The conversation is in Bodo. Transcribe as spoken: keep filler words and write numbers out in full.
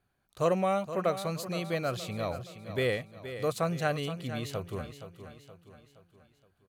धर्मा प्र'डाक्शन्सनि बेनार सिङाव बे द'सान्झनि गिबि सावथुन।